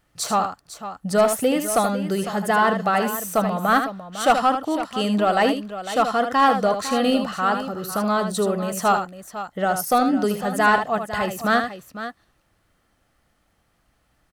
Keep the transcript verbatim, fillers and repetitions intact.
छ जसले सन् दुई हजार बाइससम्ममा सहरको केन्द्रलाई सहरका दक्षिणी भागहरूसँग जोड्नेछ र सन् दुई हजार अट्ठाइसमा